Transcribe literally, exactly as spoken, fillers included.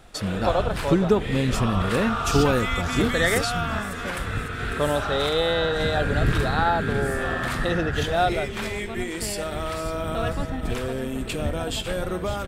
불독 맨션의 노래 좋아요까지 있습니다. Conocer alguna ciudad o de qué me hablan.